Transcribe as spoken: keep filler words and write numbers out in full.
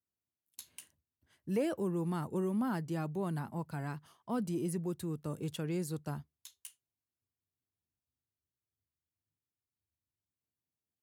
Lee oroma oroma a dị abụọ na ọkara, ọ dị ezigbote ụtọ, ị chọrọ ịzụta?